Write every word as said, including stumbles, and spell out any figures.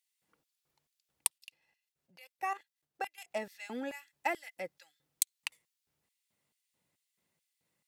Ɖeka kpe ɖe eve ŋu la, ele etɔ̃.